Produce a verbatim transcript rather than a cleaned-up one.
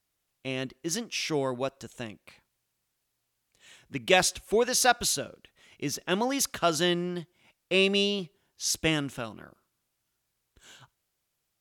and isn't sure what to think. The guest for this episode is Emily's cousin, Amy Spanfelner.